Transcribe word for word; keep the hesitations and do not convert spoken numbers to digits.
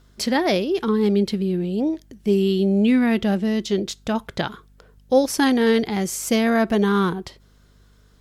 Today I am interviewing the neurodivergent doctor, also known as Sarah Bernard.